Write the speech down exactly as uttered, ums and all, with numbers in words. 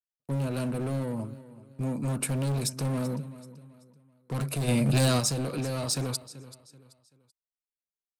apuñalándolo mu- mucho en el estómago porque le daba celo- le daba celos.